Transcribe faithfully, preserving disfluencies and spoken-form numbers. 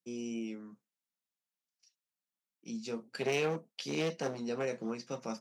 Y y yo creo que también llamaría como a mis papás